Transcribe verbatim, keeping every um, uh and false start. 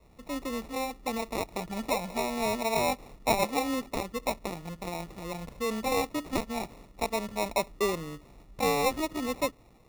จริงๆแค่เป็นแต่แต่ทั้งสองห้องเลยนะคะแต่ละห้องมีสไตล์ที่แตกต่างกันไปค่ะอย่างคืนแรกที่พักเนี่ยจะเป็นโทนอบอุ่นแต่ให้ความรู้สึก